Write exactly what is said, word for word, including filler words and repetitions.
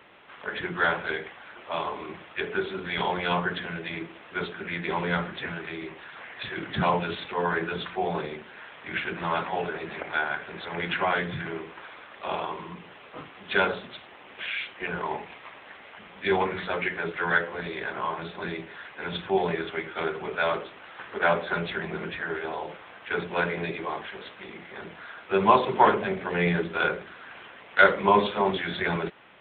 are too graphic. Um, if this is the only opportunity, this could be the only opportunity to tell this story this fully, you should not hold anything back. And so we try to um, just, you know, deal with the subject as directly and honestly and as fully as we could without without censoring the material, just letting the Evoction speak. And the most important thing for me is that at most films you see on the